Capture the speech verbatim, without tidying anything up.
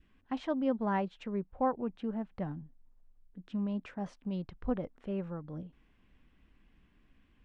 I shall be obliged to report what you have done, but you may trust me to put it favorably.